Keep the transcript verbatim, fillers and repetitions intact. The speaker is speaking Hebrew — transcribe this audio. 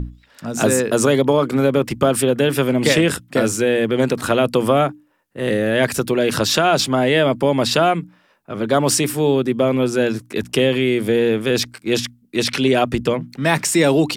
אז, אז, אז רגע, בואו רק נדבר טיפה על פילדלפיה ונמשיך. כן, כן. אז באמת התחלה טובה, היה קצת אולי חשש, מה יהיה, מה פה, מה שם, אבל גם הוסיפו, דיברנו על זה, את קרי, ויש יש, יש קליעה פתאום. מקסי הרוקי.